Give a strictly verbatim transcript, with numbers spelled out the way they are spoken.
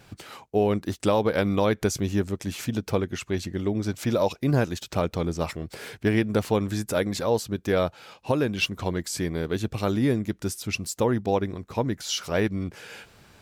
Und ich glaube erneut, dass mir hier wirklich viele tolle Gespräche gelungen sind, viele auch inhaltlich total tolle Sachen. Wir reden davon, wie sieht es eigentlich aus mit der holländischen Comic-Szene? Welche Parallelen gibt es zwischen Storyboarding und Comics schreiben?